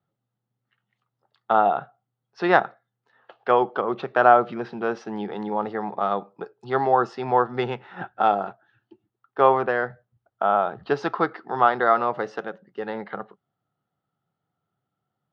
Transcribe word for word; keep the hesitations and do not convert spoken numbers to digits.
Uh, so yeah, go go check that out if you listen to this and you and you want to hear uh hear more, see more of me. Uh, go over there. Uh, just a quick reminder. I don't know if I said it at the beginning. Kind of